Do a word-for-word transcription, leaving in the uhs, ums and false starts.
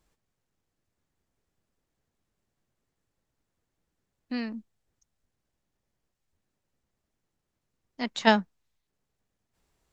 हम्म। अच्छा।